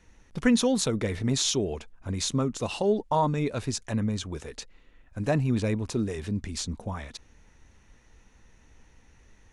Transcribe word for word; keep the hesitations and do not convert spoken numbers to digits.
The prince also gave him his sword, and he smote the whole army of his enemies with it, and then he was able to live in peace and quiet.